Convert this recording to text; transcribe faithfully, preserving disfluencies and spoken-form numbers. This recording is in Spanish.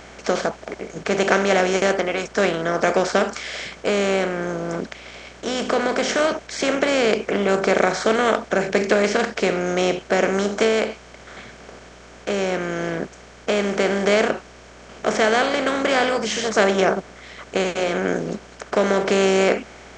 esto, o sea, que te cambia la vida tener esto y no otra cosa. Eh, y como que yo siempre lo que razono respecto a eso es que me permite eh, entender, o sea, darle nombre a algo que yo ya sabía. Eh, como que